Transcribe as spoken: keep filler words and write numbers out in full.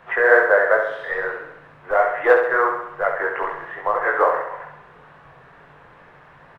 که دقیقا ظرفیت ظرفیت تولید سیمان رو اضافه کنه.